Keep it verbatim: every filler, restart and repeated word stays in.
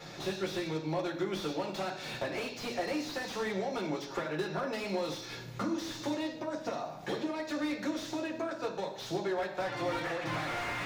It's interesting with Mother Goose. At one time, an eighth century woman was credited. Her name was Goose-Footed Bertha. Would you like to read Goose-Footed Bertha books? We'll be right back to it in a moment.